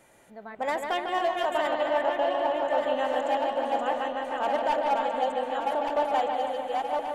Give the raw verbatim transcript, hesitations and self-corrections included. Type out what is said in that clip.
Banaskantha Lok Sabha doctor ચૌધરીના પ્રચારને ધન્યવાદ.